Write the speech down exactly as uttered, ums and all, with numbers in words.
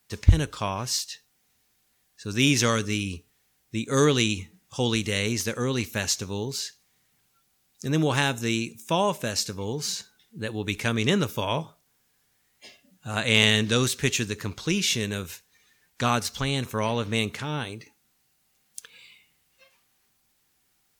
to Pentecost. So these are the, the early holy days, the early festivals. And then we'll have the fall festivals that will be coming in the fall. Uh, and those picture the completion of God's plan for all of mankind.